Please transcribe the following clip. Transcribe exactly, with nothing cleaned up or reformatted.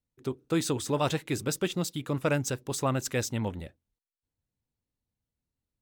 To, to jsou slova Řehky z bezpečnostní konference v poslanecké sněmovně.